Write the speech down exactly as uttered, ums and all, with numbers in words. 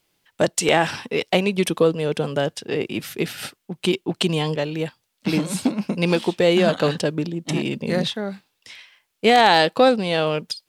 But yeah, I- I need you to call me out on that uh, if if uki, ukiniangalia please. Nimekupea hiyo accountability. Yeah, nini. sure. Yeah, call me out.